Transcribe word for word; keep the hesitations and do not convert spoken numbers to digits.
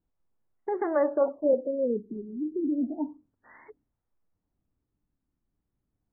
मैं सब छोटी होती हूँ।